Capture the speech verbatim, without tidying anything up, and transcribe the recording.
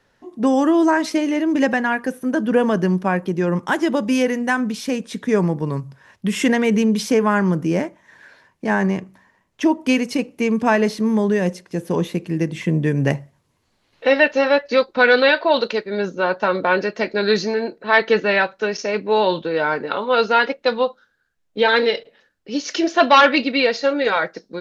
Doğru olan şeylerin bile ben arkasında duramadığımı fark ediyorum. Acaba bir yerinden bir şey çıkıyor mu bunun? Düşünemediğim bir şey var mı diye. Yani çok geri çektiğim paylaşımım oluyor açıkçası o şekilde düşündüğümde. Evet, evet, yok, paranoyak olduk hepimiz zaten. Bence teknolojinin herkese yaptığı şey bu oldu yani. Ama özellikle bu, yani hiç kimse Barbie gibi yaşamıyor artık bu